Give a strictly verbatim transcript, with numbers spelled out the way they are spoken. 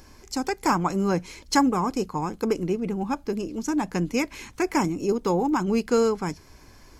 cho tất cả mọi người. Trong đó thì có cái bệnh lý về đường hô hấp tôi nghĩ cũng rất là cần thiết. Tất cả những yếu tố mà nguy cơ và